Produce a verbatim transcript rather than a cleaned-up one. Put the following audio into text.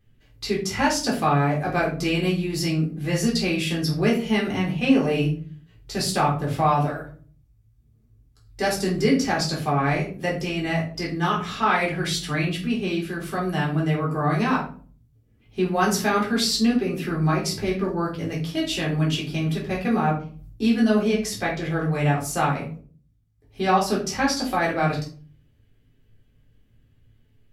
to testify about Dana using visitations with him and Haley to stop their father. Dustin did testify that Dana did not hide her strange behavior from them when they were growing up. He once found her snooping through Mike's paperwork in the kitchen when she came to pick him up, even though he expected her to wait outside. He also testified about it.